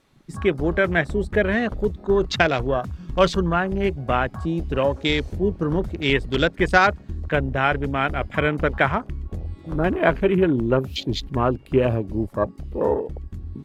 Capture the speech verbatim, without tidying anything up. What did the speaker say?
इसके वोटर महसूस कर रहे हैं खुद को छला हुआ। और सुनवाएंगे एक बातचीत रॉ के पूर्व प्रमुख एस दुलत के साथ कंधार विमान अपहरण पर कहा। मैंने आखिर ये लफ्ज इस्तेमाल किया है गूफा, तो